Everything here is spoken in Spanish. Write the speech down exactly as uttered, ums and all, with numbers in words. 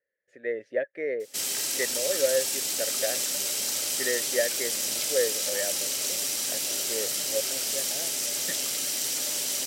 Si le decía que, que no, iba a decir sarcasmo. Si le decía que sí, pues obviamente. Así que no hacía nada.